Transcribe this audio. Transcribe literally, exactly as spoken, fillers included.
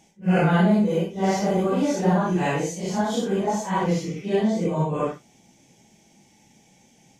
Normalmente, las categorías gramaticales están sujetas a restricciones de confort.